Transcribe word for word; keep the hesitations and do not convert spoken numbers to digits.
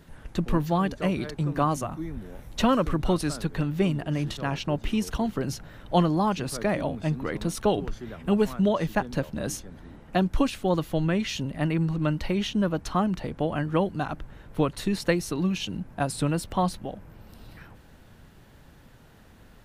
to provide aid in Gaza. China proposes to convene an international peace conference on a larger scale and greater scope, and with more effectiveness, and push for the formation and implementation of a timetable and roadmap for a two-state solution as soon as possible.